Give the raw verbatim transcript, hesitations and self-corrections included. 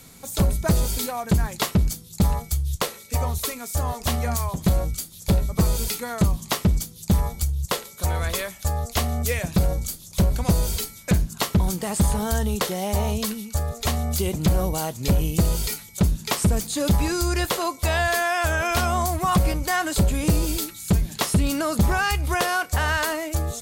What's so special for y'all tonight? He gonna sing a song for y'all about this girl. Coming right here? Yeah, come on. On that sunny day, didn't know I'd meet such a beautiful girl walking down the street. Seen those bright brown eyes